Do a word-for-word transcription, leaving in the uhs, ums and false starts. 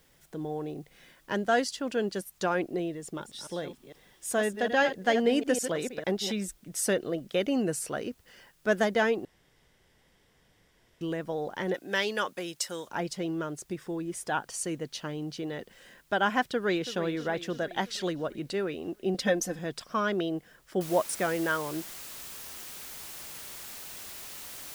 the morning. And those children just don't need as much sleep. So they don't. They need the sleep, and she's certainly getting the sleep, but they don't level, and it may not be till eighteen months before you start to see the change in it. But I have to reassure you, Rachel, that actually what you're doing in terms of her timing for what's going on